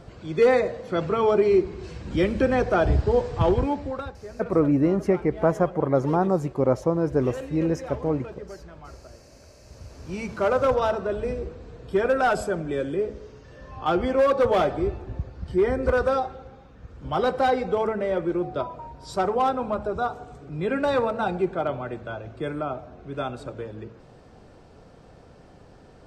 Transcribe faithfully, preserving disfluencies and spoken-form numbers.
La providencia que pasa por las manos y corazones de los fieles católicos. ಈ ಕಳೆದ ವಾರದಲ್ಲಿ ಕೇರಳ ಅಸೆಂಬ್ಲಿಯಲ್ಲಿ ಅವಿರೋಧವಾಗಿ ಕೇಂದ್ರದ ಮಲತಾಯಿ ಧೋರಣೆಯ ವಿರುದ್ಧ ಸರ್ವಾನುಮತದ ನಿರ್ಣಯವನ್ನು ಅಂಗೀಕಾರ ಮಾಡಿದ್ದಾರೆ ಕೇರಳ ವಿಧಾನಸಭೆಯಲ್ಲಿ.